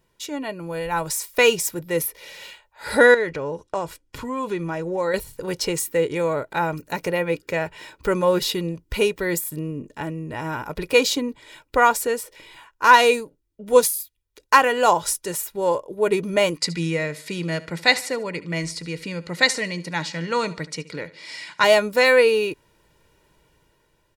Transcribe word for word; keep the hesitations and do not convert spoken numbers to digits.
And when I was faced with this hurdle of proving my worth, which is that your um, academic uh, promotion papers and, and uh, application process, I was at a loss as what, what it meant to be a female professor, what it meant to be a female professor in international law in particular. I am very